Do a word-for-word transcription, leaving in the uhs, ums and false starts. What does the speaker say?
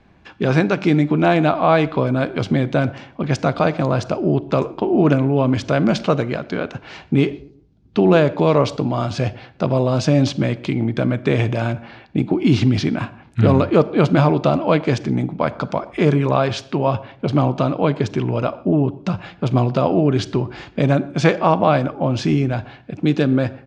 Ja sen takia niin kuin näinä aikoina, jos mietitään oikeastaan kaikenlaista uutta, uuden luomista ja myös strategiatyötä, niin tulee korostumaan se tavallaan sense-making, mitä me tehdään niin kuin ihmisinä. Jolla, jos me halutaan oikeasti niin kuin vaikkapa erilaistua, jos me halutaan oikeasti luoda uutta, jos me halutaan uudistua, meidän se avain on siinä, että miten me